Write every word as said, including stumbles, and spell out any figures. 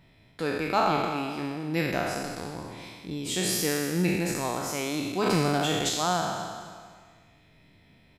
той пікап, який не вдався до того. І щось в них не склалося. І потім вона вже пішла